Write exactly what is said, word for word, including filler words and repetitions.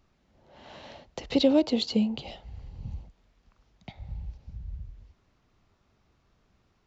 ты переводишь деньги